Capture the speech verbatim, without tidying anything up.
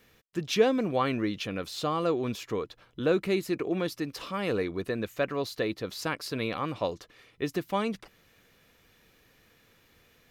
The German wine region of Saale-Unstrut, located almost entirely within the federal state of Saxony-Anhalt, is defined